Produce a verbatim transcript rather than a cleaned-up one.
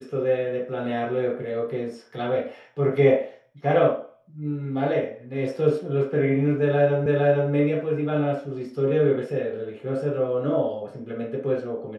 Esto de, de planearlo yo creo que es clave, porque, claro, mm, vale, de estos, los peregrinos de la edad, de la Edad Media pues iban a sus historias, yo qué sé, religiosas o no, o simplemente pues o